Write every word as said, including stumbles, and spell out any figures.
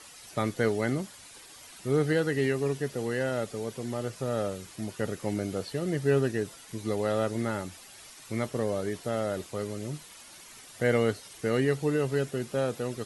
bastante bueno. Entonces fíjate que yo creo que te voy a, te voy a tomar esa como que recomendación y fíjate que pues le voy a dar una, una probadita al juego, ¿no? Pero este, oye Julio, fíjate, ahorita tengo que